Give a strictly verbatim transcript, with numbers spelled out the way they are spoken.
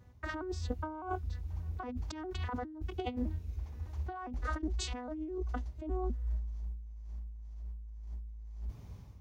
I'm smart. I don't have a pen. But I can't tell you a thing.